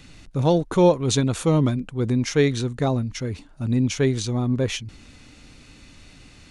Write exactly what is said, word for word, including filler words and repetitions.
The whole court was in a ferment with intrigues of gallantry and intrigues of ambition.